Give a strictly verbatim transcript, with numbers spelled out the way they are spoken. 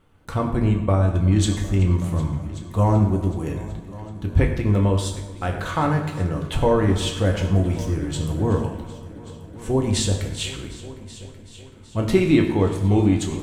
accompanied by the music theme from Gone with the Wind, depicting the most iconic and notorious stretch of movie theaters in the world, forty-second Street. On T V, of course, the movies were